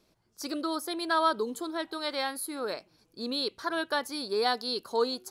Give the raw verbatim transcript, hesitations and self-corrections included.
지금도 세미나와 농촌 활동에 대한 수요에 이미 팔월까지 예약이 거의